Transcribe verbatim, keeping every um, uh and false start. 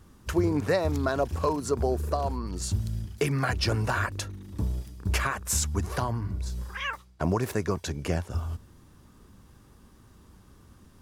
between them and opposable thumbs. Imagine that. Cats with thumbs. And what if they got together?